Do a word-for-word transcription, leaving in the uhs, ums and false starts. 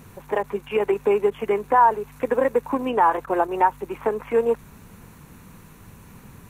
la strategia dei paesi occidentali che dovrebbe culminare con la minaccia di sanzioni